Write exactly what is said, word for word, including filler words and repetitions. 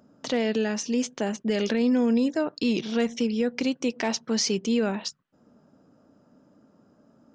entre las listas del Reino Unido y recibió críticas positivas.